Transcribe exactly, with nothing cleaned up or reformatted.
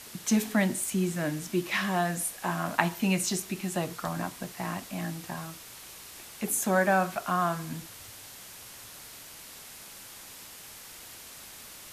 different seasons because uh, I think it's just because I've grown up with that, and uh, it's sort of um,